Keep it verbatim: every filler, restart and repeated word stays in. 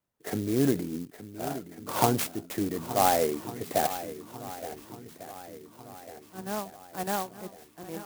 community uh, constituted by catastrophe. I know, I know. It's, I mean,